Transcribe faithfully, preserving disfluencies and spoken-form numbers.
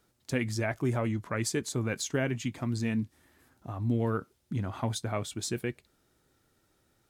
to exactly how you price it. So that strategy comes in uh, more, you know, house to house specific.